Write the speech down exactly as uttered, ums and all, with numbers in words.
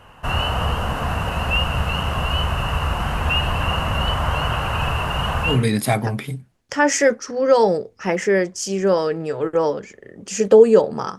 肉类的加工品。它是猪肉还是鸡肉、牛肉，是都有吗？